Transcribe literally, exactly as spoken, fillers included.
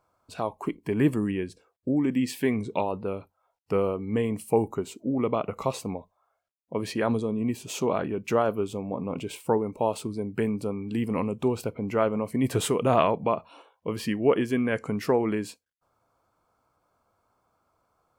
how quick delivery is. All of these things are the the main focus, all about the customer. Obviously, Amazon, you need to sort out your drivers and whatnot, just throwing parcels in bins and leaving it on the doorstep and driving off. You need to sort that out. But obviously, what is in their control is